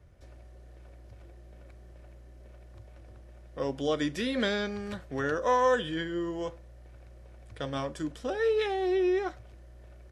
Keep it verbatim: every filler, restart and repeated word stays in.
Oh, bloody demon, where are you? Come out to play!